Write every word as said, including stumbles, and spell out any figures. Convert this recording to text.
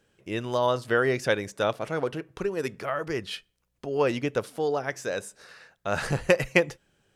In-laws, very exciting stuff. I'll talk about putting away the garbage. Boy, you get the full access. Uh, and